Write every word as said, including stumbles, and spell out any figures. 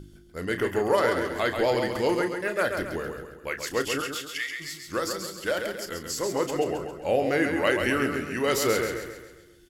They make a variety of high-quality clothing and activewear, like sweatshirts, jeans, dresses, jackets, and so much more, all made right here in the U S A.